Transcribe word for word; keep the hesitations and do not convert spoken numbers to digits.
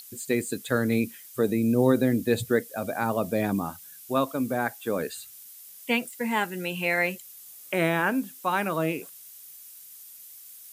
States Attorney for the Northern District of Alabama. Welcome back, Joyce. Thanks for having me, Harry. And finally,